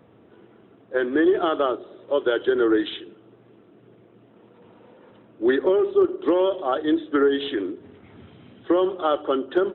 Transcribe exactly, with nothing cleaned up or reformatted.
and many others of their generation. We also draw our inspiration from our contemporary